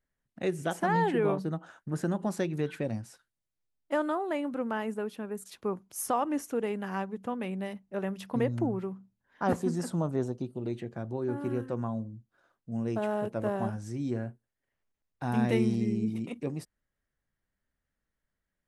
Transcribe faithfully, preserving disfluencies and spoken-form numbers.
É exatamente igual. Sério? Você não, você não consegue ver a diferença. Eu não lembro mais da última vez que, tipo, eu só misturei na água e tomei, né? Eu lembro de comer Hum. puro. Ah, eu fiz isso uma vez aqui que o leite acabou e eu queria Ah, tomar um, um leite porque eu ah, tava com tá. azia. Entendi. Aí eu